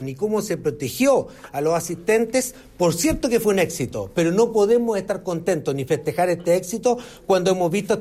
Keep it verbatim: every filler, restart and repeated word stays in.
y cómo se protegió a los asistentes, por cierto que fue un éxito, pero no podemos estar contentos ni festejar este éxito cuando hemos visto